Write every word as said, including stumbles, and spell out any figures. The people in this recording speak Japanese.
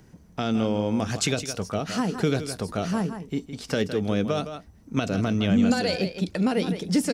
あの、まあ、はちがつとか、はい、くがつとか、はい、行きたいと思えばまだ間に合います。まだ行き、まだ行き、実